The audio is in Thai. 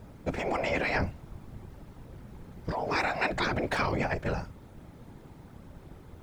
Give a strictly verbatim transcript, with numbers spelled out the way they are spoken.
กับพี่มณีหรือยังเพราะว่าเรื่องนั้นกลายเป็นข่าวใหญ่ไปแล้ว